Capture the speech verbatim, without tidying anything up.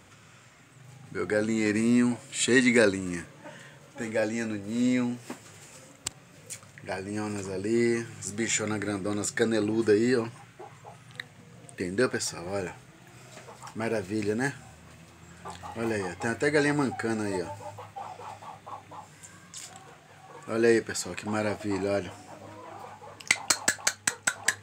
Meu galinheirinho cheio de galinha. Tem galinha no ninho. Galinhonas ali. As bichonas grandonas caneludas aí, ó. Entendeu, pessoal? Olha. Maravilha, né? Olha aí, ó. Tem até galinha mancando aí, ó. Olha aí, pessoal, que maravilha, olha.